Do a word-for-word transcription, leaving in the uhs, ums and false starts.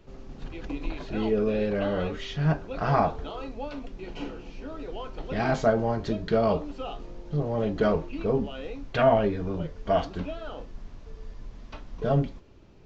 See you later. Shut up. Yes, I want to go. I don't want to go. Go die, you little bastard. Come.